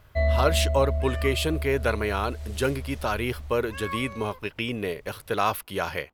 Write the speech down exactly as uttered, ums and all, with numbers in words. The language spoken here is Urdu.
ہرش اور پُلکیشن کے درمیان جنگ کی تاریخ پر جدید محققین نے اختلاف کیا ہے۔